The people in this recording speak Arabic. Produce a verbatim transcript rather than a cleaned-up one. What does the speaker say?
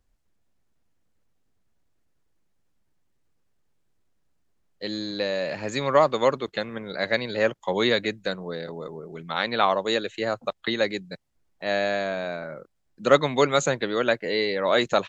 ال- هزيم الرعد برضو كان من الأغاني اللي هي القوية جدا و- و- والمعاني العربية اللي فيها ثقيلة جدا. آه، دراجون بول مثلا كان بيقول لك إيه: رأيت